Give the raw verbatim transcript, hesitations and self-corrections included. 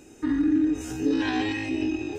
Slime.